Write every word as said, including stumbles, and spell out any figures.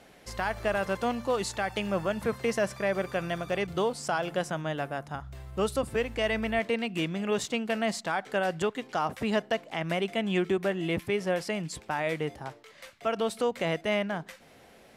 Start करा था तो उनको स्टार्टिंग में एक सौ पचास सब्सक्राइबर करने में करीब दो साल का समय लगा था। दोस्तों फिर कैरेमिनाटी ने गेमिंग रोस्टिंग करना स्टार्ट करा, जो कि काफ़ी हद तक अमेरिकन यूट्यूबर लेफिजर से इंस्पायर्ड था। पर दोस्तों कहते हैं ना,